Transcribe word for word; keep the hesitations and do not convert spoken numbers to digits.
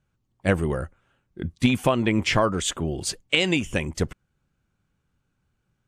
everywhere. Defunding charter schools, anything to